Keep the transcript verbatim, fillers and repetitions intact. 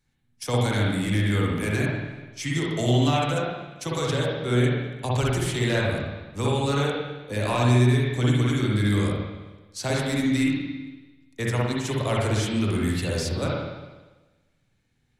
Çok önemli, yine diyorum. Neden? Çünkü onlarda çok acayip böyle aparatif şeyler var. Ve onlara e, aileleri koli koli gönderiyorlar. Sadece benim değil, etrafındaki çok arkadaşımın da böyle hikayesi var.